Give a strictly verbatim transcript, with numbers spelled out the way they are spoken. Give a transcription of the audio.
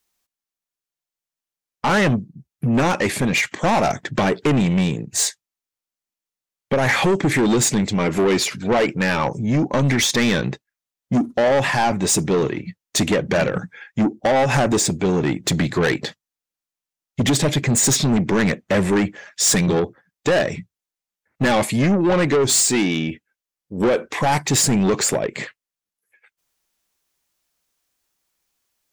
I am not a finished product by any means. But I hope if you're listening to my voice right now, you understand you all have this ability to get better. You all have this ability to be great. You just have to consistently bring it every single day. Now, if you want to go see what practicing looks like,